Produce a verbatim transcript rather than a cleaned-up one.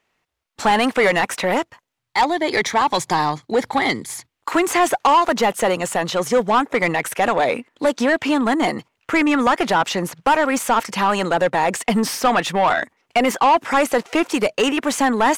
Planning for your next trip? Elevate your travel style with Quince. Quince has all the jet-setting essentials you'll want for your next getaway, like European linen, premium luggage options, buttery soft Italian leather bags, and so much more. And is all priced at fifty to eighty percent less